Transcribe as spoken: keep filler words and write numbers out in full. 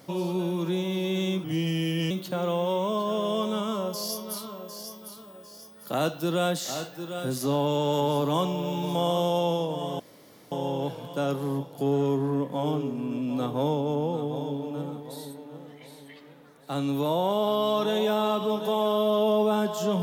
حوری بیکران است، قدرش هزاران ماه در قرآن نهان است. انوار یبقا وجه